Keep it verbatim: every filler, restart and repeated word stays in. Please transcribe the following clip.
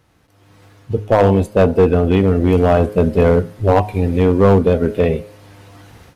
The problem is that they don't even realize that they're walking a new road every day.